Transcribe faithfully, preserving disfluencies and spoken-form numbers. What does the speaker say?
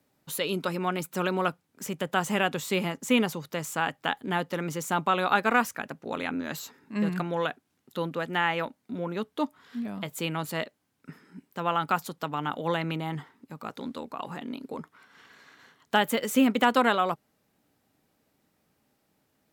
se intohimo, niin se oli mulle sitten taas herätys siihen, siinä suhteessa, että näyttelemisessä on paljon aika raskaita puolia myös, mm. jotka mulle tuntuu, että nämä ei ole mun juttu. Joo. Että siinä on se tavallaan katsottavana oleminen, joka tuntuu kauhean niin kuin, tai että se, siihen pitää todella olla